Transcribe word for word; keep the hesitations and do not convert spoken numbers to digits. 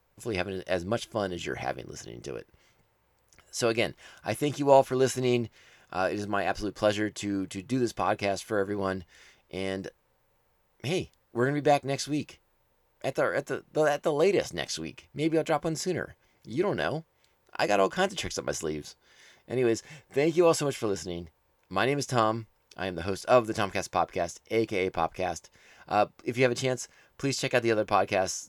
hopefully having as much fun as you're having listening to it. So again, I thank you all for listening. Uh, it is my absolute pleasure to to do this podcast for everyone. And hey, we're gonna be back next week, at the at the, the at the latest next week. Maybe I'll drop one sooner. You don't know. I got all kinds of tricks up my sleeves. Anyways, thank you all so much for listening. My name is Tom. I am the host of the Tomcast Podcast, aka Popcast. Uh, if you have a chance, please check out the other podcasts